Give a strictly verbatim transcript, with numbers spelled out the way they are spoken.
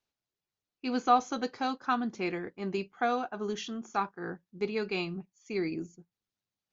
He was also the co-commentator in the "Pro Evolution Soccer" video game series.